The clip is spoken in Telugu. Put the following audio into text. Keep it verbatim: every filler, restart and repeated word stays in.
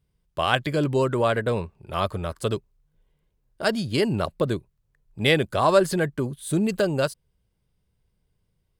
పార్టికల్ బోర్డ్ వాడటం నాకు నచ్చదు. అది ఏం నప్పదు, నేను కావలసినట్టు సున్నితంగా.